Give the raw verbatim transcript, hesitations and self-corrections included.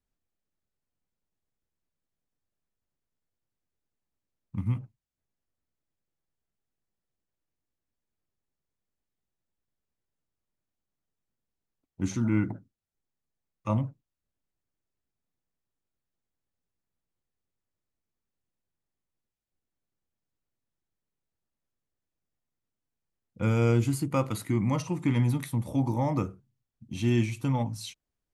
Mhm. Le, ch- le- pardon? Euh, je sais pas, parce que moi je trouve que les maisons qui sont trop grandes, j'ai justement.